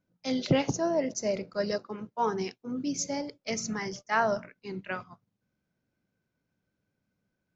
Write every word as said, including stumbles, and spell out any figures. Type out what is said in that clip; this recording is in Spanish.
El resto del cerco lo compone un bisel esmaltado en rojo.